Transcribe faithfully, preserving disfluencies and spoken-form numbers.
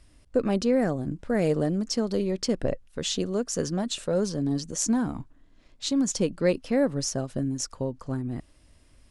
But, my dear Ellen, pray lend Matilda your tippet, for she looks as much frozen as the snow. She must take great care of herself in this cold climate."